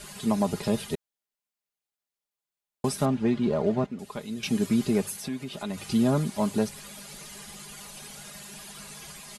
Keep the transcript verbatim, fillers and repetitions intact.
nochmal bekräftigt. Russland will die eroberten ukrainischen Gebiete jetzt zügig annektieren und lässt